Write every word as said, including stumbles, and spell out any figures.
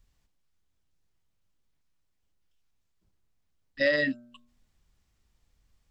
حلو.